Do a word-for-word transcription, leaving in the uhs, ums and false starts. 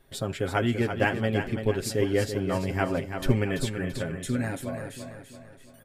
some shit. How do you get that many people to say yes and only have like two minutes screen time? Two and a half hours.